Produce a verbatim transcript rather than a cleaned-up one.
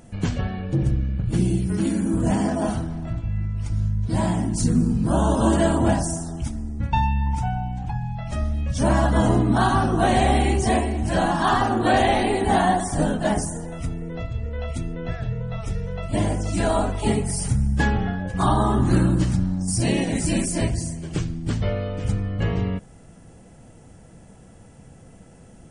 If you ever plan to motor west, travel my way, take the highway, that's the best. Get your kicks on Route sixty-six.